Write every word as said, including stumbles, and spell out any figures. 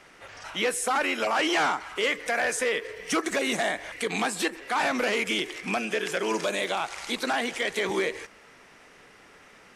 ये सारी लड़ाइयां एक तरह से जुट गई हैं कि मस्जिद कायम रहेगी, मंदिर जरूर बनेगा। इतना ही कहते हुए